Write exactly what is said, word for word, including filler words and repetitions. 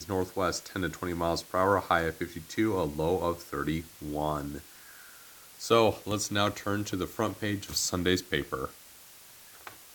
northwest, ten to twenty miles per hour, high of fifty-two, a low of thirty-one. So let's now turn to the front page of Sunday's paper.